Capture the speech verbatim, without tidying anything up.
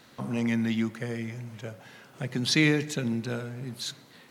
happening in the U K, and uh, I can see it, and uh, it's